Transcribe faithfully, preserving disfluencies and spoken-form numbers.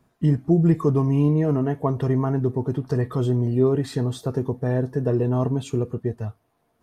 Il pubblico dominio non è quanto rimane dopo che tutte le cose migliori siano state coperte dalle norme sulla proprietà.